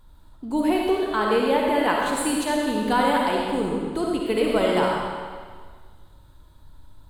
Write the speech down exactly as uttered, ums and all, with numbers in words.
गुहेतून आलेल्या त्या राक्षसीच्या किंकाळ्या ऐकून तो तिकडे वळला.